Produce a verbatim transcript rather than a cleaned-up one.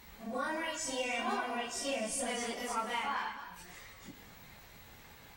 One right here and one right here, so it doesn't fall back.